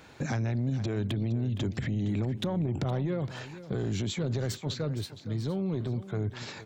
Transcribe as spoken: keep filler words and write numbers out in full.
un ami de Dominique depuis longtemps, mais par ailleurs, euh, je suis un des responsables de cette maison et donc euh,